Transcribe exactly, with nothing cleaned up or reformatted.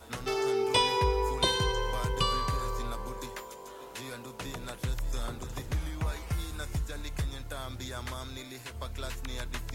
Nilihepa class ni